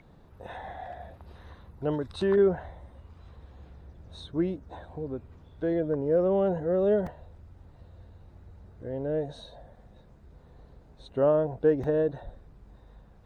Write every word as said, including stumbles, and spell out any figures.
Number two, sweet, a little bit bigger than the other one earlier. Very nice. Strong, big head.